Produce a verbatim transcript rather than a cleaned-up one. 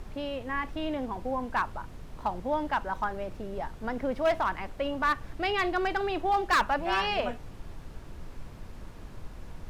ที่หน้าที่หนึ่งของผู้กำกับอ่ะของผู้กำกับละครเวทีอ่ะมันคือช่วยสอน acting ป่ะไม่งั้นก็ไม่ต้องมีผู้กำกับป่ะพี่